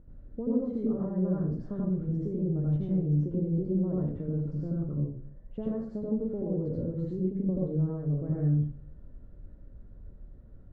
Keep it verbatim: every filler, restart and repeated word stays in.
One or two iron lamps hung from the ceiling by chains, giving a dim light through a little circle. Jacques stumbled forward over a sleeping body lying on the ground.